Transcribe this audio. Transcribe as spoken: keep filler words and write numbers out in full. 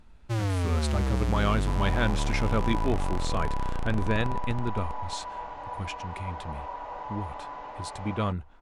At first I covered my eyes with my hands to shut out the awful sight, and then, in the darkness, the question came to me, what is to be done?